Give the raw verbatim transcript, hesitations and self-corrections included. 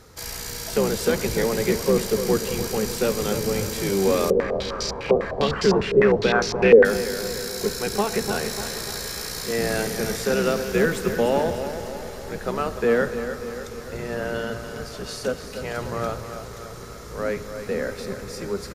So in a second here, when I get close to fourteen point seven, I'm going to uh, puncture the steel back there with my pocket knife. And I'm going to set it up. There's the ball. I'm going to come out there. And let's just set the camera right there so you can see what's